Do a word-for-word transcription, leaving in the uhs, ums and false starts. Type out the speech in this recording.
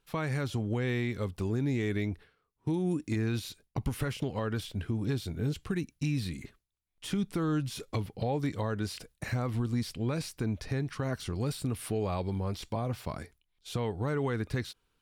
Fi has a way of delineating who is a professional artist and who isn't, and it's pretty easy. Two-thirds of all the artists have released less than ten tracks or less than a full album on Spotify. So right away, that takes